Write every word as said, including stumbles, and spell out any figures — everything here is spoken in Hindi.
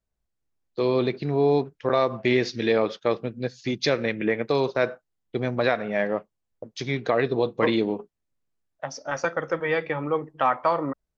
तो लेकिन वो थोड़ा बेस मिलेगा उसका, उसमें इतने फीचर नहीं मिलेंगे, तो शायद तुम्हें मजा नहीं आएगा। अब चूंकि गाड़ी तो बहुत बड़ी तो है वो। ऐसा ऐसा करते भैया कि हम लोग टाटा और